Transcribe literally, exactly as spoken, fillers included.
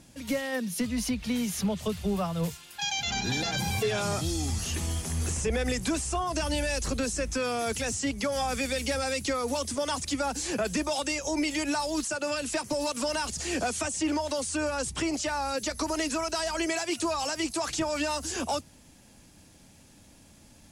Game, c'est du cyclisme, on te retrouve Arnaud. La F un rouge. C'est même les deux cents derniers mètres de cette euh, classique Gand-Wevelgem avec euh, Wout van Aert qui va euh, déborder au milieu de la route. Ça devrait le faire pour Wout van Aert euh, facilement dans ce euh, sprint. Il y a euh, Giacomo Nizzolo derrière lui, mais la victoire, la victoire qui revient en